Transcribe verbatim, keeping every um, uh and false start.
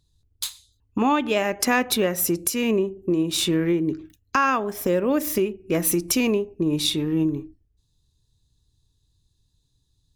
Moja ya tatu ya sitini ni ishirini, au theluthi ya sitini ni ishirini.